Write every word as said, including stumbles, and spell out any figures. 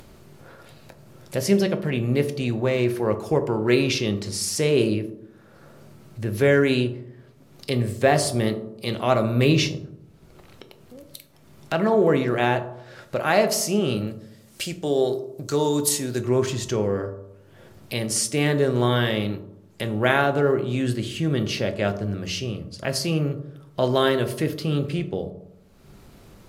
That seems like a pretty nifty way for a corporation to save the very investment in automation. I don't know where you're at, but I have seen people go to the grocery store and stand in line and rather use the human checkout than the machines. I've seen a line of fifteen people